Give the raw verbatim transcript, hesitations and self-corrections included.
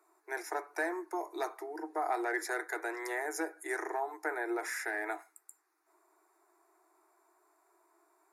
Nel frattempo, la turba alla ricerca d'Agnese irrompe nella scena.